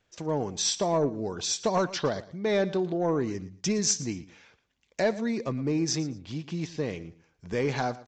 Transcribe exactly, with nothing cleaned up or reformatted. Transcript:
Thrones, Star Wars, Star Trek, Mandalorian, Disney, every amazing geeky thing, they have